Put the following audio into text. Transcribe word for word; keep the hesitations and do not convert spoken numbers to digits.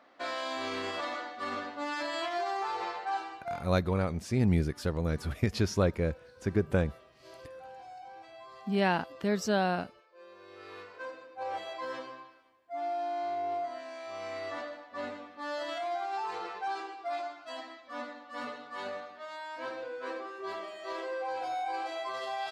I like going out and seeing music several nights a week. It's just like a, it's a good thing. Yeah, there's a...